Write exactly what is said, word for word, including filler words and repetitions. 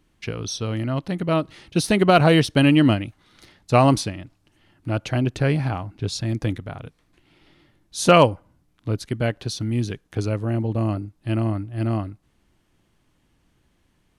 shows. So, you know, think about, just think about how you're spending your money. That's all I'm saying. I'm not trying to tell you how, just saying think about it. So, let's get back to some music because I've rambled on and on and on.